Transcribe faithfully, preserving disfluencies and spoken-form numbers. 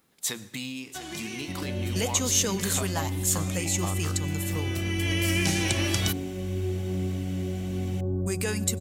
To be uniquely nuanced. Let your shoulders relax and place your feet on the floor. We're going to